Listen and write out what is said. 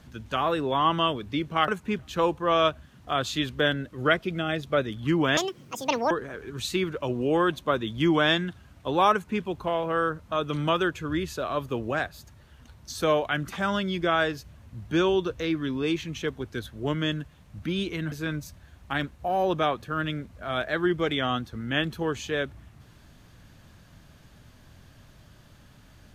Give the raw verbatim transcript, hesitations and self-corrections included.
the Dalai Lama, with Deepak. A lot of people, Chopra, uh, she's been recognized by the U N. She's been award received awards by the U N. A lot of people call her uh, the Mother Teresa of the West. So I'm telling you guys, build a relationship with this woman. Be in presence. I'm all about turning uh, everybody on to mentorship.